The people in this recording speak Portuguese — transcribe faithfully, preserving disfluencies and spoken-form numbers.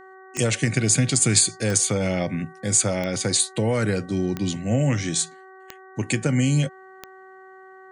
Eu acho que é interessante essa, essa, essa, essa história do, dos monges, porque também